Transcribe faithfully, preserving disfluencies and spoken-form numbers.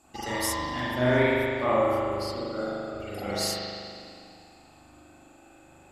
and very powerful super healers.